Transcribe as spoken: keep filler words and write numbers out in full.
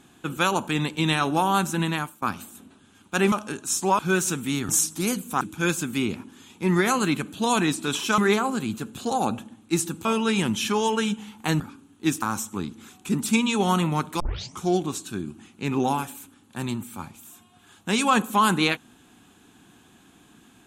develop in, in our lives and in our faith. But in slow persevere, steadfast to persevere. In reality, to plod is to show. In reality, to plod is to slowly and surely and is fastly continue on in what God has called us to in life and in faith. Now, you won't find the